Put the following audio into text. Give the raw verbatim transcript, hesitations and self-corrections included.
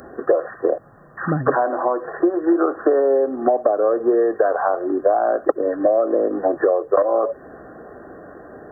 داشته. تنها چیزی رو که ما برای در حقیقت اعمال مجازات